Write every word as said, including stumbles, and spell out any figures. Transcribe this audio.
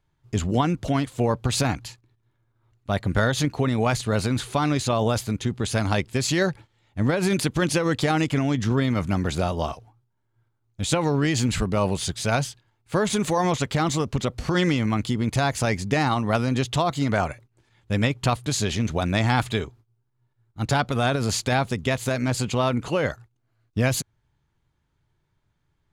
is one point four percent. By comparison, Quinte West residents finally saw a less than two percent hike this year, and residents of Prince Edward County can only dream of numbers that low. There's several reasons for Belleville's success. First and foremost, a council that puts a premium on keeping tax hikes down rather than just talking about it. They make tough decisions when they have to. On top of that is a staff that gets that message loud and clear. Yes,